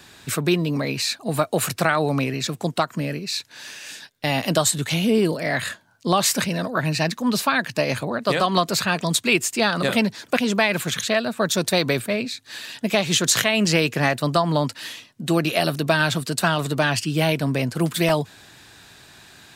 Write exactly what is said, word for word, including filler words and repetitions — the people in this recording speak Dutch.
die verbinding meer is. Of, of vertrouwen meer is. Of contact meer is. Uh, en dat is natuurlijk heel erg lastig in een organisatie. Ik kom dat vaker tegen hoor. Dat ja. Damlat en Schaakland splitst. Ja, dan, ja. Beginnen, dan beginnen ze beide voor zichzelf. Wordt zo twee B V's. Dan krijg je een soort schijnzekerheid. Want Damland, door die elfde baas of de twaalfde baas die jij dan bent, roept wel